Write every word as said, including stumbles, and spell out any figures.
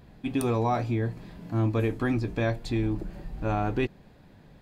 We do it a lot here, um, but it brings it back to uh, basically